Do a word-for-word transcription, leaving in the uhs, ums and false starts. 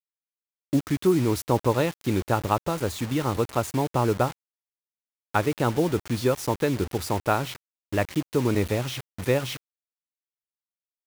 Ou plutôt une hausse temporaire qui ne tardera pas à subir un retracement par le bas? Avec un bond de plusieurs centaines de pourcentages, la crypto-monnaie Verge, Verge